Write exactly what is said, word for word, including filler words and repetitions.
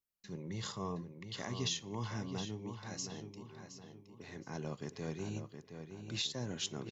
میخوام که اگه شما هم منو میپسندین، به هم علاقه دارین، بیشتر آشنا